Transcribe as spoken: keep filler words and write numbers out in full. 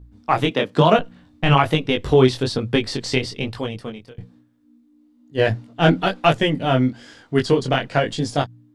I think they've got it, and I think they're poised for some big success in twenty twenty-two. Yeah, um, I, I think um, we talked about coaching stuff.